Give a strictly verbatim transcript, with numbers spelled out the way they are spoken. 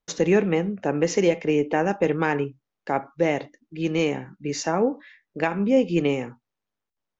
Posteriorment també seria acreditada per Mali, Cap Verd, Guinea Bissau, Gàmbia i Guinea.